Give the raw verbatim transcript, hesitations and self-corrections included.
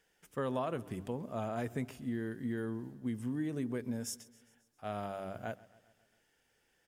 For a lot of people, uh, I think you're, you're, we've really witnessed uh, at